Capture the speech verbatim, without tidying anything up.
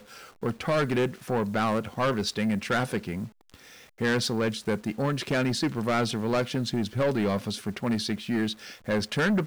were targeted for ballot harvesting and trafficking. Harris alleged that the Orange County Supervisor of Elections, who's held the office for twenty-six years, has turned a